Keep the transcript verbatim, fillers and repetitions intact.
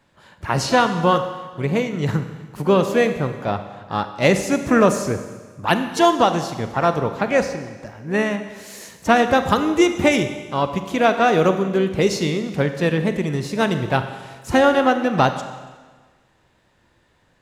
다시 한번 우리 혜인 양 국어 수행평가 아, S 플러스 만점 받으시길 바라도록 하겠습니다. 네. 자, 일단 광디페이 어, 비키라가 여러분들 대신 결제를 해드리는 시간입니다. 사연에 맞는 맞